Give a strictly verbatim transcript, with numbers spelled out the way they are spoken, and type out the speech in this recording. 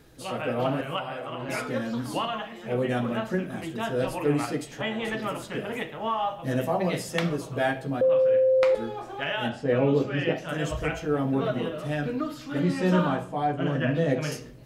So I've got all my five stems all the way down to my print master. So that's thirty-six tracks. And if I want to send this back to my and say, oh look, he's got finished picture, I'm working with a temp, let me send him my five one mix.